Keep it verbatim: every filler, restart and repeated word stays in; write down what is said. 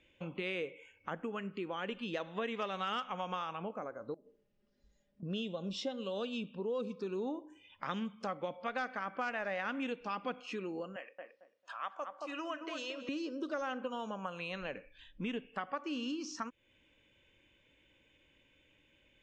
ఉంటే అటువంటి వాడికి ఎవ్వరి వలన అవమానము కలగదు. మీ వంశంలో ఈ పురోహితులు అంత గొప్పగా కాపాడారయా, మీరు తాపత్యులు అన్నాడు. తాపత్యులు అంటే ఏమిటి, ఎందుకు అలా అంటున్నావు మమ్మల్ని అన్నాడు. మీరు తపతి